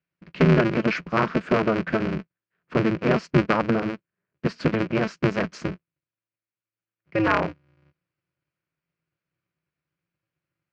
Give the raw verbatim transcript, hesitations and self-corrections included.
mit Kindern ihre Sprache fördern können, von den ersten Babblern bis zu den ersten Sätzen. Genau.